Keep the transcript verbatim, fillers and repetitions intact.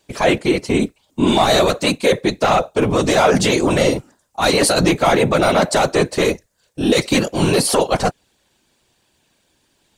दिखाई की थी। मायावती के पिता प्रभुदयाल जी उन्हें आई ए एस अधिकारी बनाना चाहते थे, लेकिन उन्नीस सौ अठहत्तर